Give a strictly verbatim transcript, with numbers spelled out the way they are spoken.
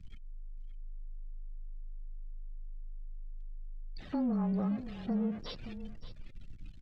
Allah Allah. Evet.